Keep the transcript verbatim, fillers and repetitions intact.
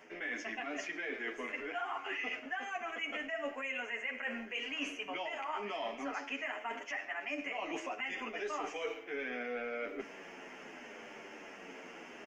Mesi, ma si vede forse? No, no, non intendevo quello, sei sempre bellissimo, no, però no, insomma, non... chi te l'ha fatto? Cioè, veramente... No, lo fa, adesso fuori... Eh...